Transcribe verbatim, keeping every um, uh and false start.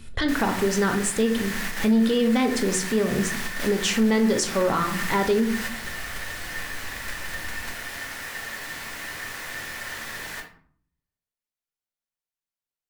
Pencroft was not mistaken, and he gave vent to his feelings in a tremendous hurrah, adding,